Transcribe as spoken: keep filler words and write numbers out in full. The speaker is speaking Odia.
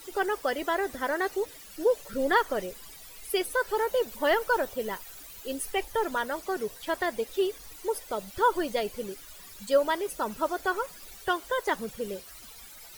କନ କରିବାର ଧାରଣାକୁ ମୁଁ ଘୃଣା କରେ। ଶେଷ ଥରଟି ଭୟଙ୍କର ଥିଲା। ଇନ୍ସପେକ୍ଟର ମାନଙ୍କ ରୁକ୍ଷତା ଦେଖି ମୁଁ ସ୍ତବ୍ଧ ହୋଇଯାଇଥିଲି, ଯେଉଁମାନେ ସମ୍ଭବତଃ ଟଙ୍କା ଚାହୁଁଥିଲେ।